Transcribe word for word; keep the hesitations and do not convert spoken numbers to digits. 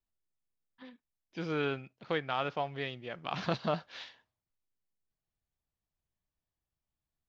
就是会拿的方便一点吧。